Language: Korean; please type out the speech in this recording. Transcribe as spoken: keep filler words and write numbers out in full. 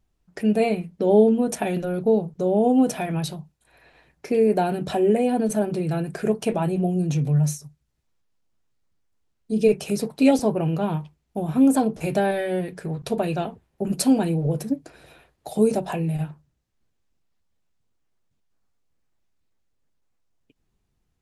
근데 너무 잘 놀고 너무 잘 마셔. 그 나는 발레 하는 사람들이 나는 그렇게 많이 먹는 줄 몰랐어. 이게 계속 뛰어서 그런가? 어, 항상 배달 그 오토바이가 엄청 많이 오거든? 거의 다 발레야.